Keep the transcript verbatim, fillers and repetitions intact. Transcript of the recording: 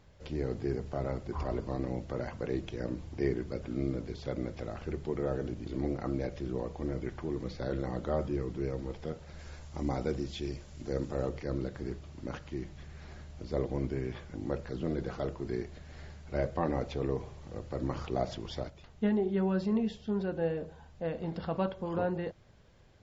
کې او د لپاره د طالبانو په رهبرۍ کې هم ډېر بدلونونه د سر نه تر اخره پورې راغلي دي. زموږ امنیتي ځواکونه د ټولو مسایل نه آګاه دي او دوی هم ورته آماده دي چې دویم پړاو کې هم لکه د مخکې ځل غوندې مرکزونه د خلکو د رایې پاڼو اچولو پر مخ خلاص وساتي. یعنې یوازینۍ ستونزه د انتخاباتو په وړاندې